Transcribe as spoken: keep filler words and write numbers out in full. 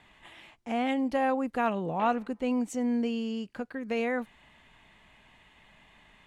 And uh, we've got a lot of good things in the cooker there.